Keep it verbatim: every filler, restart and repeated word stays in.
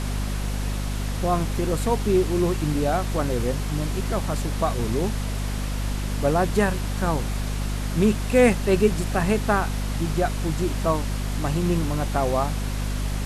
Huang filosofi ulu India kuan lewen mun ikau hasupa ulu belajar ikau mikeh tege jitaheta dijak puji ikau mahining mengetawa